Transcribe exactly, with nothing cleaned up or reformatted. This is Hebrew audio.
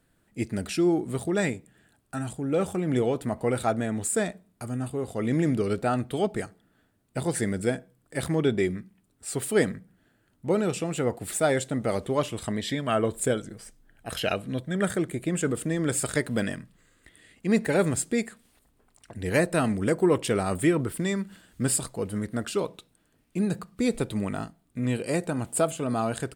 התנגשו וכולי. אנחנו לא יכולים לראות מה כל אחד מהם עושה, אבל אנחנו יכולים למדוד את האנטרופיה. איך עושים את זה? איך מודדים? סופרים. בואו נרשום שבקופסה יש טמפרטורה של חמישים מעלות צלזיוס. עכשיו נותנים לחלקיקים שבפנים לשחק ביניהם. אם יתקרב מספיק, נראה את המולקולות של האוויר בפנים משחקות ומתנגשות. אם נקפיא את התמונה, נראה את המצב של המערכת